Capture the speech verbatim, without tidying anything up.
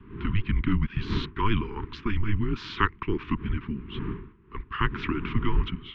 Though he can go with his skylarks, they may wear sackcloth for pinafores, and packthread for garters.